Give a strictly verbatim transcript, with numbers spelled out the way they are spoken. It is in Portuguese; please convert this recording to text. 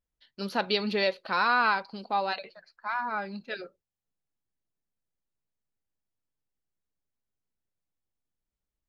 Não sabia onde eu ia ficar, com qual área que eu ia ficar, então.